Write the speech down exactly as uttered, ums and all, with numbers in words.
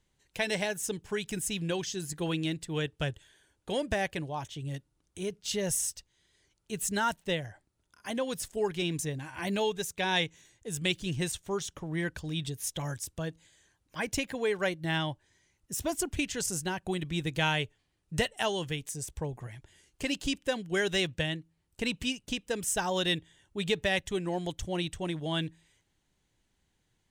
kind of had some preconceived notions going into it, but going back and watching it, it just, it's not there. I know it's four games in. I know this guy is making his first career collegiate starts, but my takeaway right now is Spencer Petras is not going to be the guy that elevates this program. Can he keep them where they've been? Can he pe- keep them solid and we get back to a normal twenty twenty-one?